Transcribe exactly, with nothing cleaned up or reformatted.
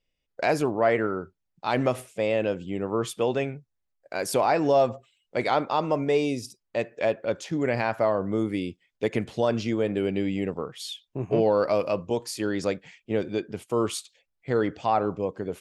as a writer, I'm a fan of universe building. Uh, so I love, like, I'm I'm amazed at at a two and a half hour movie that can plunge you into a new universe, mm-hmm. or a, a book series, like, you know, the, the first Harry Potter book, or the